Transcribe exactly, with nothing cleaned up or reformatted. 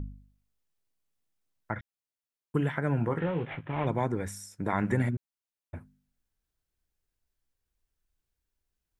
عارف، كل حاجة من بره وتحطها على بعض، بس ده عندنا هنا.